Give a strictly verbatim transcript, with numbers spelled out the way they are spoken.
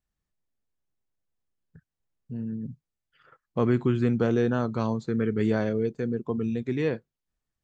हम्म। अभी कुछ दिन पहले ना गांव से मेरे भैया आए हुए थे मेरे को मिलने के लिए।